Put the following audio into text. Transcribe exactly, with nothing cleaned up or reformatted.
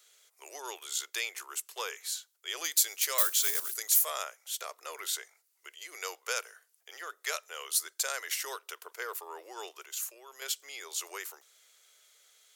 The world is a dangerous place. The elites in charge say everything's fine. Stop noticing. But you know better. And your gut knows that time is short to prepare for a world that is four missed meals away from...